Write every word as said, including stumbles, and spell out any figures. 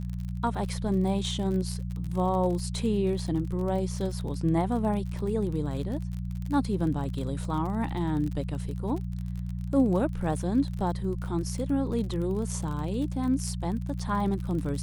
of explanations, vows, tears and embraces was never very clearly related, not even by Gilliflower and Becafico, who were present but who considerately drew aside and spent the time in conversation